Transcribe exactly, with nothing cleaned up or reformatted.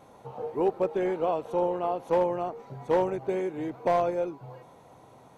रूप तेरा सोना सोना सोनी तेरी पायल।